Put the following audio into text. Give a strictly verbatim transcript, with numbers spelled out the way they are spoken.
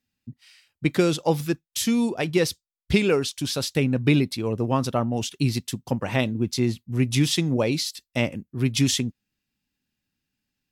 because of the two, I guess, pillars to sustainability, or the ones that are most easy to comprehend, which is reducing waste and reducing